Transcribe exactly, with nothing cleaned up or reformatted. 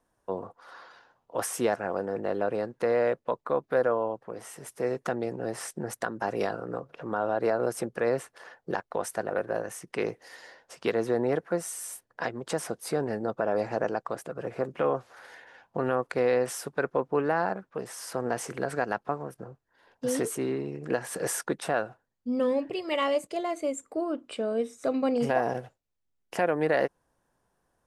o, o sierra. Bueno, en el oriente poco, pero pues este también no es, no es tan variado, ¿no? Lo más variado siempre es la costa, la verdad. Así que si quieres venir, pues hay muchas opciones, ¿no? Para viajar a la costa. Por ejemplo, uno que es súper popular, pues son las Islas Galápagos, ¿no? No sé ¿Sí? si las has escuchado. No, primera vez que las escucho, es- son bonitas. Claro, claro, mira.